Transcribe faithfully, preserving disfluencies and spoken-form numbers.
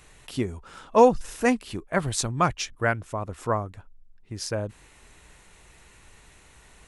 you. Oh, thank you ever so much, Grandfather Frog, he said.